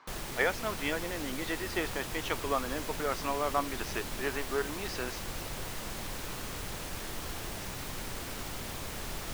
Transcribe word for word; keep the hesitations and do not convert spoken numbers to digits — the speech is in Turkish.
I E L T S sınavı dünya genelinde İngilizce dil seviyesini ölçmek için kullanılan en popüler sınavlardan birisi. It is a world uses